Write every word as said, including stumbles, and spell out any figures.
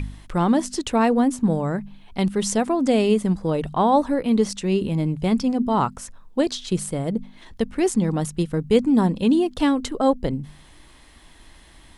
promised to try once more, and for several days employed all her industry in inventing a box, which, she said, the prisoner must be forbidden on any account to open.